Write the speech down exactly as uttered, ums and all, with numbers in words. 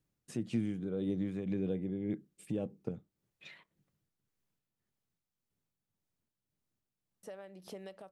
sekiz yüz lira, yedi yüz elli lira gibi bir fiyattı. Hemen dikenine kat